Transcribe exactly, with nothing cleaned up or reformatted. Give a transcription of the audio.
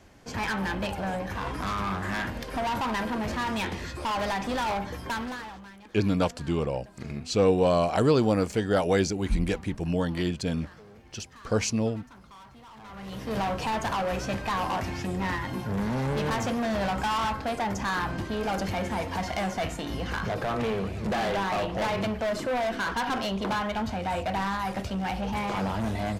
ใช้อาบน้ำเด็กเลยค่ะอ๋อฮะเพราะว่าฟองน้ำธรรมชาติเนี่ยพอเวลาที่เราปั๊มลายออกมาเนี่ย isn't enough to do it all. Mm-hmm. So uh, I really want to figure out ways that we can get people more engaged in just personal. วันนี้คือเราแค่จะเอาไว้เช็ดกาวออกจากชิ้นงานมีผ้าเช็ดมือแล้วก็ถ้วยจานชามที่เราจะใช้ใส่พัชเอลใส่สีค่ะแล้วก็มีไดร์ไดร์เป็นตัวช่วยค่ะถ้าทำเองที่บ้านไม่ต้องใช้ไดร์ก็ได้ก็ทิ้งไว้ให้แห้งร้อนมันแห้ง